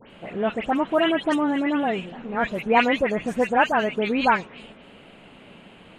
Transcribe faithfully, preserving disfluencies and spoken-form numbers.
Los que estamos fuera no echamos de menos la isla. No, efectivamente, de eso se trata, de que vivan